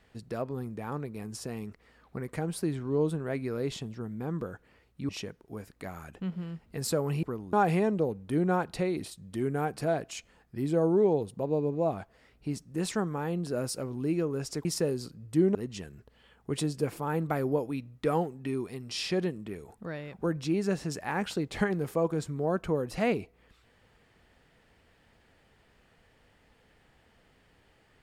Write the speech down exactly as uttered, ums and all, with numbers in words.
is doubling down again, saying, when it comes to these rules and regulations, remember you ship with God. Mm-hmm. And so when he do not handle, do not taste, do not touch, these are rules, blah, blah, blah, blah. He's, this reminds us of legalistic. He says, do not religion, which is defined by what we don't do and shouldn't do. Right. Where Jesus has actually turned the focus more towards, hey,